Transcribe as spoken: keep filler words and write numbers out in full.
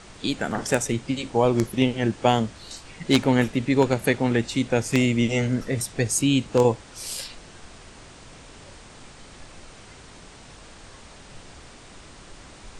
no sé, aceitico o algo y fríen el pan. Y con el típico café con lechita así, bien espesito.